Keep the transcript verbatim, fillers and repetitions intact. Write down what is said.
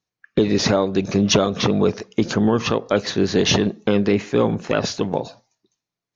It is held in conjunction with a commercial exposition and a film festival.